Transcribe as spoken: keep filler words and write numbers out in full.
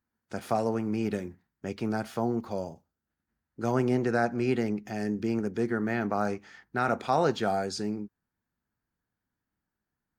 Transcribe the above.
that following meeting, making that phone call, going into that meeting and being the bigger man by not apologizing,